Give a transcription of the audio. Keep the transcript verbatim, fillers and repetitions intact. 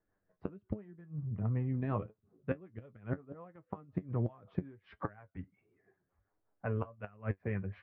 So at this point, you've been, I mean, you nailed it. They look good, man. They're, they're like a fun team to watch. They're scrappy. I love that. I like saying they're